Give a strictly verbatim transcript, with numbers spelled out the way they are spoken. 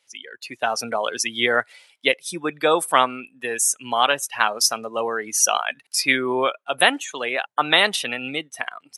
a year, two thousand dollars a year. Yet he would go from this modest house on the Lower East Side to eventually a mansion in Midtown.